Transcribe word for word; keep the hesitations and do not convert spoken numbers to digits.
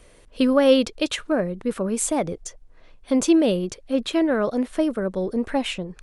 He weighed each word before he said it, and he made a general unfavorable impression